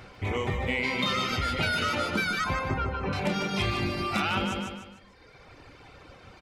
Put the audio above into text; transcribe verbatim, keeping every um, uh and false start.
Cocaine.